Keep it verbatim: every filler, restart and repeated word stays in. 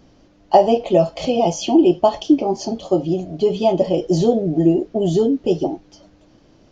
Avec leur création, les parkings en centre-ville deviendraient zones bleues ou zones payantes.